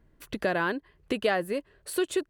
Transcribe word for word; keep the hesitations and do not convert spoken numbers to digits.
کران تِکیازِ سُہ چھُ